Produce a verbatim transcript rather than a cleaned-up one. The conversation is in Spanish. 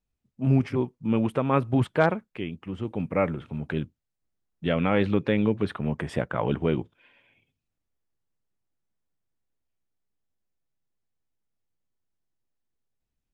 mucho, me gusta más buscar que incluso comprarlos, como que ya una vez lo tengo, pues como que se acabó el juego.